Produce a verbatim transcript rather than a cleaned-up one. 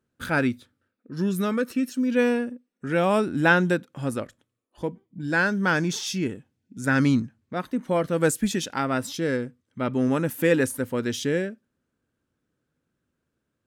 خرید. روزنامه تیتر میره رئال لندد هازارد. خب لند معنیش چیه؟ زمین. وقتی پارت آف اسپیچش عوض شه و به عنوان فعل استفاده شه